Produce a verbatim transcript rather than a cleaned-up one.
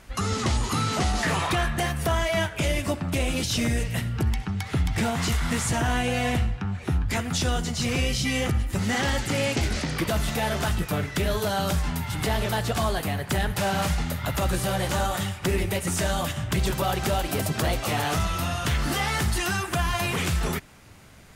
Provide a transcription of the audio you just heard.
Got that fire 일곱 개의 슛 거짓들 사이에 감춰진 지시 fanatic 끝없이 가로막혀버린 길로 심장에 맞춰 올라가는 템포 I focus on it all 흐린 백색 속 비춰버린 거리에서 blackout